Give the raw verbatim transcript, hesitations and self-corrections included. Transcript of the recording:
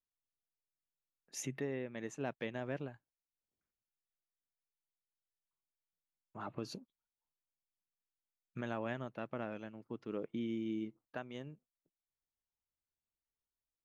Sí te merece la pena verla. Ah, pues me la voy a anotar para verla en un futuro. Y también,